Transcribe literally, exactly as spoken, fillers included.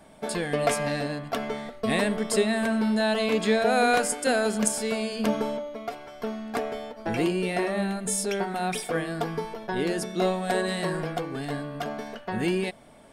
turn his head and pretend that he just doesn't see. The answer, my friend, is blowing in the wind. The